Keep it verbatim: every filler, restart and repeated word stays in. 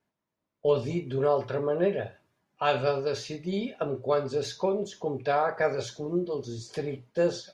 O dit d'una altra manera, ha de decidir amb quants escons comptarà cadascun dels districtes